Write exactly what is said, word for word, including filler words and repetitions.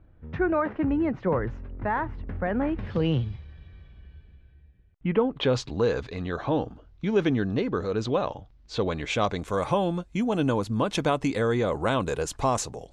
True North Convenience Stores. Fast, friendly, clean. You don't just live in your home. You live in your neighborhood as well. So when you're shopping for a home, you want to know as much about the area around it as possible.